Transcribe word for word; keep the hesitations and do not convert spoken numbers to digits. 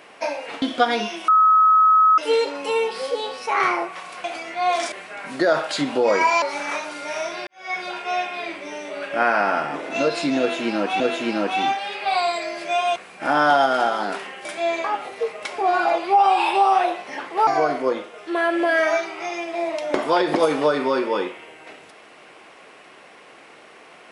Bye. Dirty boy. Ah, naughty, naughty, naughty, naughty, naughty. Ah. Boy, boy. Mama. Boy, boy, boy, boy, boy.